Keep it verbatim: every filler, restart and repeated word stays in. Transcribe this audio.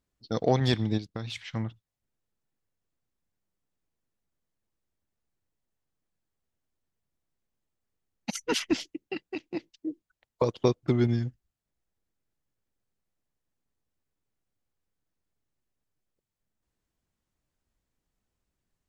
Ya on yirmideyiz daha hiçbir şey olmaz. Patlattı beni ya.